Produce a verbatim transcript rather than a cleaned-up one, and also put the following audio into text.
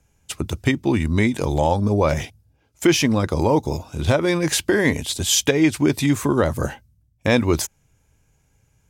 It's with the people you meet along the way. Fishing like a local is having an experience that stays with you forever. And with